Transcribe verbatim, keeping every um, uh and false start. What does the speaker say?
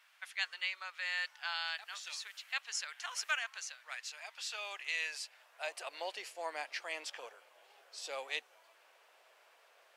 I forgot the name of it. Uh, no, switch. Episode. Tell us about Episode. Right. So Episode is uh, it's a multi-format transcoder. So it